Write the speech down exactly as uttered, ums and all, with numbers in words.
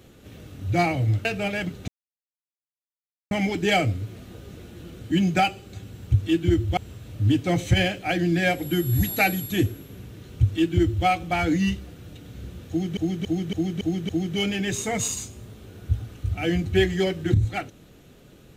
d'armes. Dans les temps modernes, une date et de mettant fin à une ère de brutalité et de barbarie pour, pour, pour, pour, pour donner naissance à une période de fraternité.